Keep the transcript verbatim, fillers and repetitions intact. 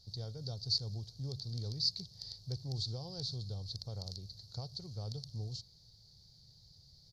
Tajā gadā tas jau būtu ļoti lieliski, bet mūsu galvenais uzdevums ir parādīt, ka katru gadu mūsu